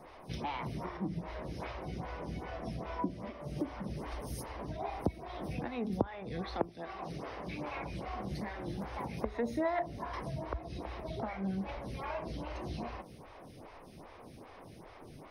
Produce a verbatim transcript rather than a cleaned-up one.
I need light or something. Is this it? Um.